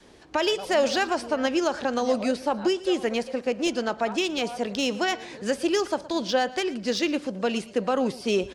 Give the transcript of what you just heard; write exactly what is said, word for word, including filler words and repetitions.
Полиция уже восстановила хронологию событий. За несколько дней до нападения Сергей В. заселился в тот же отель, где жили футболисты Боруссии.